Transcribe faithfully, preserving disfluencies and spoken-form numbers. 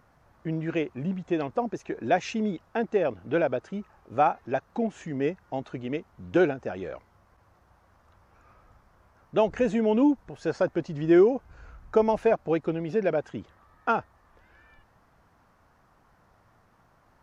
une durée limitée dans le temps parce que la chimie interne de la batterie va la consumer entre guillemets de l'intérieur. Donc résumons-nous pour cette petite vidéo, comment faire pour économiser de la batterie. un.